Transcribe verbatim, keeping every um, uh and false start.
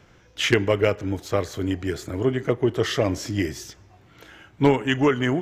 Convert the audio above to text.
чем богатому в Царство Небесное. Вроде какой-то шанс есть. Но игольный